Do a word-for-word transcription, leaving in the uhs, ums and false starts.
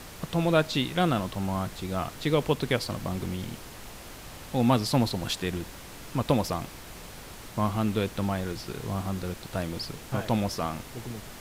友達ランナーの友達が違うポッドキャストの番組をまずそもそもしている、まあ、トモさんひゃくマイルズ、ひゃくタイムズのトモさん、はい、僕も